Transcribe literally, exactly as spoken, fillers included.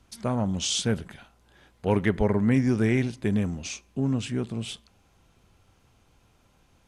Estábamos cerca, porque por medio de Él tenemos unos y otros